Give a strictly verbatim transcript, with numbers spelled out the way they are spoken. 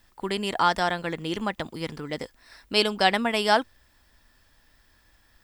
குடிநீர் ஆதாரங்களின் நீர்மட்டம் உயர்ந்துள்ளது. மேலும் கனமழையால்